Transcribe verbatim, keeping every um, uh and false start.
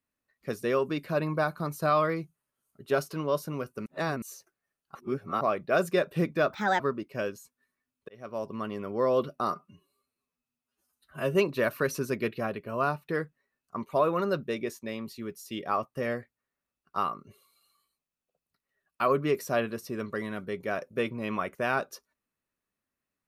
because they will be cutting back on salary, or Justin Wilson with the Mets, who probably does get picked up, however, because they have all the money in the world. Um, I think Jeffress is a good guy to go after. I'm um, probably one of the biggest names you would see out there. Um, I would be excited to see them bring in a big guy, big name like that.